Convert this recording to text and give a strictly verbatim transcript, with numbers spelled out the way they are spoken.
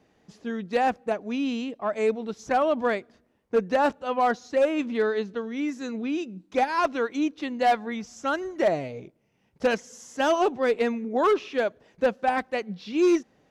It's through death that we are able to celebrate. The death of our Savior is the reason we gather each and every Sunday to celebrate and worship the fact that Jesus